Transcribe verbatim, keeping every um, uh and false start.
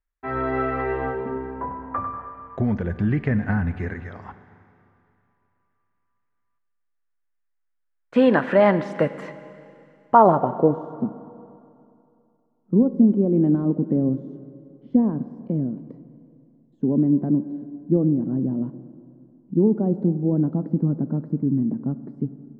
Kuuntelet Liken äänikirjaa. Tina Fränstedt, Palava kossu. Ruotsinkielinen alkuteos Charles Eld. Suomentanut Jonja Rajala. Julkaistu vuonna kaksituhattakaksikymmentäkaksi.